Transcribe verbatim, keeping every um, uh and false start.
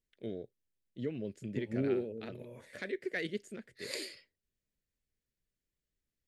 もうよんもん積んでるから、あの火力がえげつなくて。